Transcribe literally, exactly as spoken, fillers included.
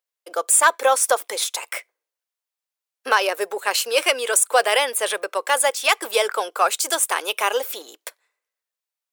tego psa prosto w pyszczek. Maja wybucha śmiechem i rozkłada ręce, żeby pokazać, jak wielką kość dostanie Karl Filip.